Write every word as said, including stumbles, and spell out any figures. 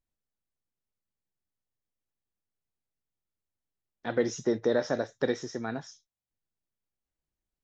A ver si te enteras a las trece semanas.